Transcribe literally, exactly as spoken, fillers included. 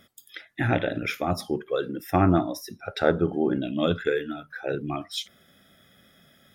Er hat eine schwarz-rot-goldene Fahne aus dem Parteibüro in der Neuköllner Karl-Marx-Straße.